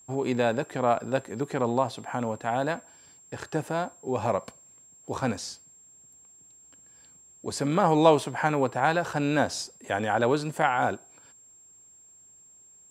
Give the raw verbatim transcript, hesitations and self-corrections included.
هو إذا ذكر ذكر الله سبحانه وتعالى اختفى وهرب وخنس، وسماه الله سبحانه وتعالى خناس، يعني على وزن فعال.